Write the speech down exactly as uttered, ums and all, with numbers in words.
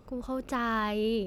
กูเข้าใจ